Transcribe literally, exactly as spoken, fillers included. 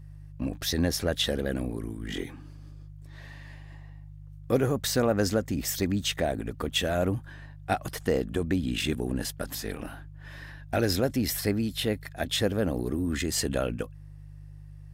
mu přinesla červenou růži. Odhopsala ve zlatých střevíčkách do kočáru a od té doby ji živou nespatřil. Ale zlatý střevíček a červenou růži si dal do